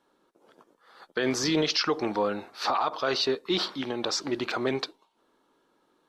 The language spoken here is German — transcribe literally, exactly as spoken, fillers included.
Wenn Sie nicht schlucken wollen, verabreiche ich Ihnen das Medikament.